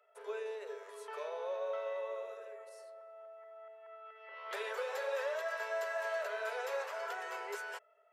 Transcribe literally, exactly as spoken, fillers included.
with scars. Mirror